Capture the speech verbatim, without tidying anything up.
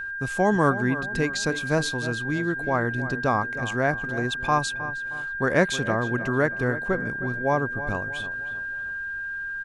The former agreed to take such vessels as we required into dock as rapidly as possible, where Exeter would direct their equipment with water propellers.